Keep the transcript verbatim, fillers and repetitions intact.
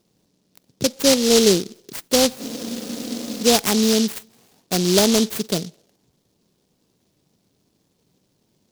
Peter Lily, stir your onions and lemon chicken.